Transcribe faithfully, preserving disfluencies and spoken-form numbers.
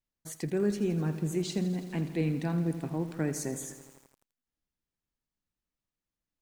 stability in my position and being done with the whole process.